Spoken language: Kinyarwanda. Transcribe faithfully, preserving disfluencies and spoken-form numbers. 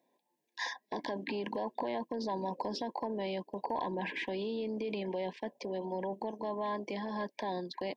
akabwirwa ko yakoze amakosa akomeye kuko amashusho y'iyi ndirimbo yafatiwe mu rugo rw'abandi hahatanzwe